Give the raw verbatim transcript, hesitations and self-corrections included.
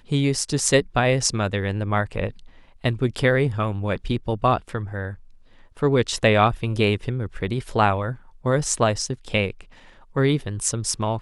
He used to sit by his mother in the market, and would carry home what people bought from her, for which they often gave him a pretty flower, or a slice of cake, or even some small